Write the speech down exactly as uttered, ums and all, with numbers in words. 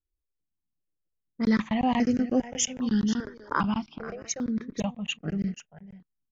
بالاخره باید اینو بکشیم یا نه؟ ابد که نمیشه اون تو جا خوش کنه